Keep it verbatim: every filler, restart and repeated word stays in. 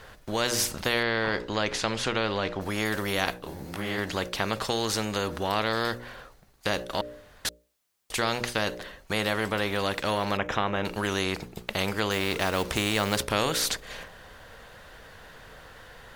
Was there like some sort of like weird react, weird like chemicals in the water that all drunk that made everybody go like, oh, I'm gonna comment really angrily at O P on this post?